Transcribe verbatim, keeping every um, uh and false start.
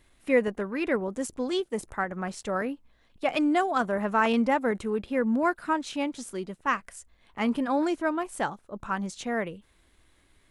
fear that the reader will disbelieve this part of my story, yet in no other have I endeavored to adhere more conscientiously to facts, and can only throw myself upon his charity.